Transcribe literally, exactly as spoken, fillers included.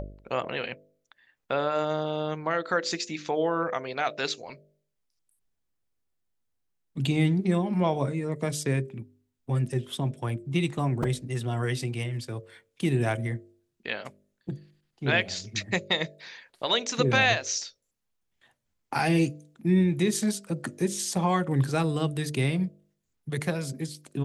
Oh, anyway. Uh, Mario Kart sixty-four. I mean, not this one. Again, you know, I'm all, like I said, one at some point, Diddy Kong Racing is my racing game, so get it out of here. Yeah. Get Next, A Link to the Past. I mm, this is a it's a hard one because I love this game because it's